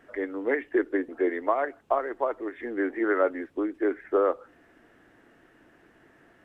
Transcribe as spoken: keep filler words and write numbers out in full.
Că numește pe interimari, are patruzeci și cinci de zile la dispoziție să